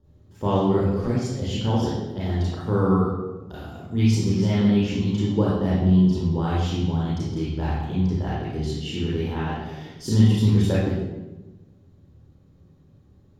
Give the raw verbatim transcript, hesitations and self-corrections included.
follower of Christ, as she calls it, and her uh, recent examination into what that means and why she wanted to dig back into that, because she really had some interesting perspective.